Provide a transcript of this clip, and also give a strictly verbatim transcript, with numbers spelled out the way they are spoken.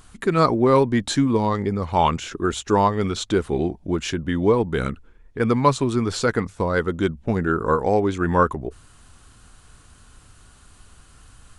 It cannot well be too long in the haunch or strong in the stifle, which should be well bent, and the muscles in the second thigh of a good pointer are always remarkable.